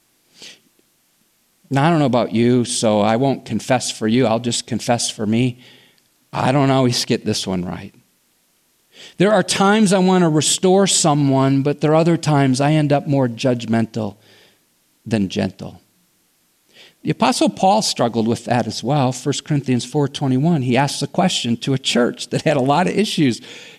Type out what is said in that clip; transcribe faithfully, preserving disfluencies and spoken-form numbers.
Now, I don't know about you, so I won't confess for you. I'll just confess for me. I don't always get this one right. There are times I want to restore someone, but there are other times I end up more judgmental than gentle. The Apostle Paul struggled with that as well. First Corinthians four twenty-one, he asked a question to a church that had a lot of issues.